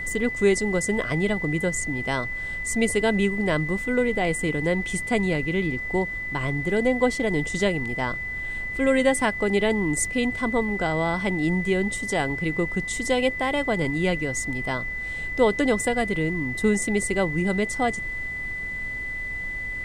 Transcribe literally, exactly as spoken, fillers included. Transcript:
스미스를 구해준 것은 아니라고 믿었습니다. 스미스가 미국 남부 플로리다에서 일어난 비슷한 이야기를 읽고 만들어낸 것이라는 주장입니다. 플로리다 사건이란 스페인 탐험가와 한 인디언 추장 그리고 그 추장의 딸에 관한 이야기였습니다. 또 어떤 역사가들은 존 스미스가 위험에 처하지